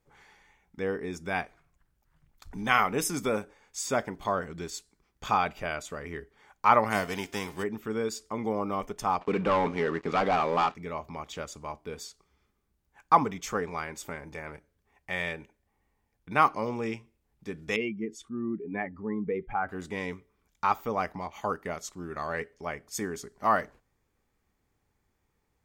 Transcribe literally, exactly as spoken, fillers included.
there is that. Now, this is the second part of this podcast right here. I don't have anything written for this. I'm going off the top of the dome here because I got a lot to get off my chest about this. I'm a Detroit Lions fan, damn it. And not only did they get screwed in that Green Bay Packers game, I feel like my heart got screwed, all right? Like, seriously. All right.